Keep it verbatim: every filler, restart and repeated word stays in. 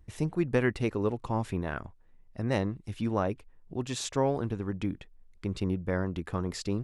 I think we'd better take a little coffee now, and then, if you like, we'll just stroll into the Redoute," continued Baron de Koningstein.